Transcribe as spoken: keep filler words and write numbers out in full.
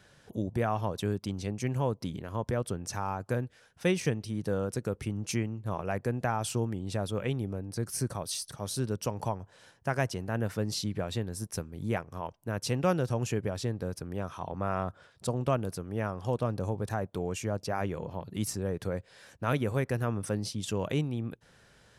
五标哈，就是顶前均后底，然后标准差跟非选题的这个平均哈，来跟大家说明一下说，哎，你们这次考考试的状况，大概简单的分析表现的是怎么样哈？那前段的同学表现的怎么样好吗？中段的怎么样？后段的会不会太多？需要加油哈？以此类推，然后也会跟他们分析说，哎，你们